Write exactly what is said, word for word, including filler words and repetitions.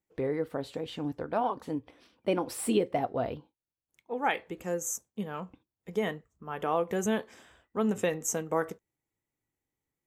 barrier frustration with their dogs, and they don't see it that way. Well, right, because, you know, again, my dog doesn't run the fence and bark at